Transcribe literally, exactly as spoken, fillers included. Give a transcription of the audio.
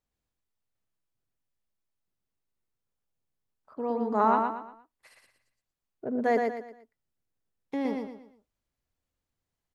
그런가? 근데, 응.